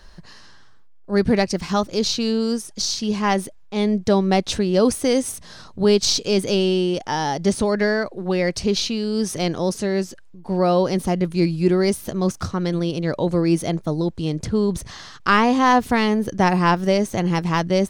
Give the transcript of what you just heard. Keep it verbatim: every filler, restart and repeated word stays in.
reproductive health issues. She has endometriosis, which is a uh, disorder where tissues and ulcers grow inside of your uterus, most commonly in your ovaries and fallopian tubes. I have friends that have this and have had this,